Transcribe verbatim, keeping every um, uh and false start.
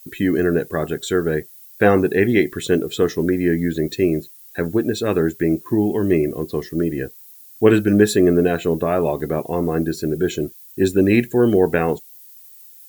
Pew Internet Project survey found that eighty-eight percent of social media using teens have witnessed others being cruel or mean on social media. What has been missing in the national dialogue about online disinhibition is the need for a more balanced